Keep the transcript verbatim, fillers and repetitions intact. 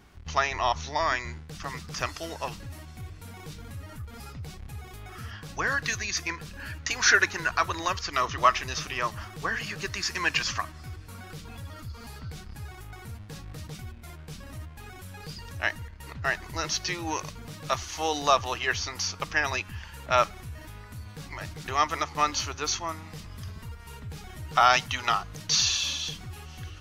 playing offline from Temple of... Where do these im Team Shuriken, I would love to know if you're watching this video, where do you get these images from? Alright, alright, let's do a full level here since apparently, uh, do I have enough funds for this one? I do not.